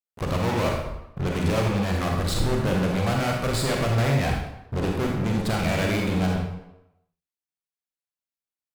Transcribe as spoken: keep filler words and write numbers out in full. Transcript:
Kota Bogor. Lebih jauh mengenai hal tersebut dan bagaimana persiapan lainnya, berikut bincang R R I dengan